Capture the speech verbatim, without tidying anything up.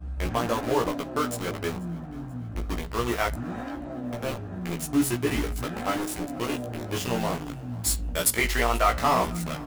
and find out more about the perks we have available, including early access and exclusive videos like behind-the-scenes footage and additional modeling. That's patreon dot com slash